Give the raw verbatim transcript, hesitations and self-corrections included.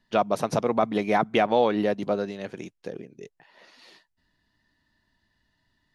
già abbastanza probabile che abbia voglia di patatine fritte, quindi